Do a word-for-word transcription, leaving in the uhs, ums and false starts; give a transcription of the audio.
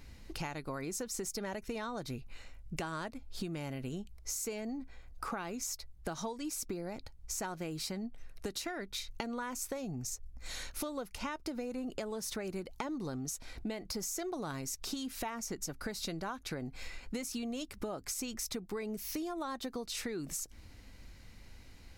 Categories of systematic theology: God, humanity, sin, Christ, the Holy Spirit, salvation, the church, and last things. Full of captivating illustrated emblems meant to symbolize key facets of Christian doctrine, this unique book seeks to bring theological truths